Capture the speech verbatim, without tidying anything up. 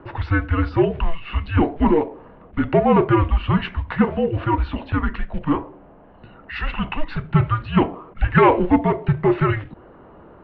Parce que c'est intéressant de se dire, voilà, mais pendant la période de seuil, je peux clairement refaire des sorties avec les copains. Juste le truc, c'est peut-être de dire, les gars, on va pas peut-être pas faire une